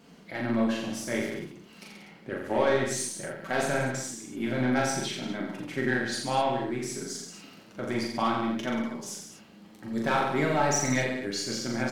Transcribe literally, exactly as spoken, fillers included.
and emotional safety. Their voice, their presence, even a message from them can trigger small releases of these bonding chemicals. And without realizing it, your system has